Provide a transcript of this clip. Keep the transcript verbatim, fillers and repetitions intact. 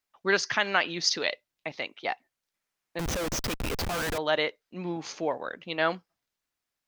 we're just kind of not used to it, I think, yet. And so it's taking, it's harder to let it move forward, you know?